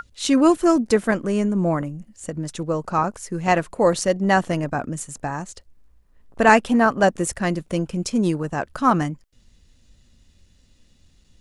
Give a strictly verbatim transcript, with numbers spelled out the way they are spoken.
"She will feel differently in the morning," said Mister Wilcox, who had of course said nothing about Missus Bast. "But I cannot let this kind of thing continue without comment."